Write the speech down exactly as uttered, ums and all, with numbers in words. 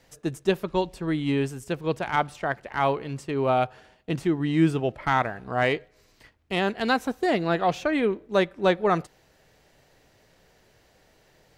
It's difficult to reuse. It's difficult to abstract out into uh, into a reusable pattern, right? And and that's the thing. Like I'll show you like like what I'm.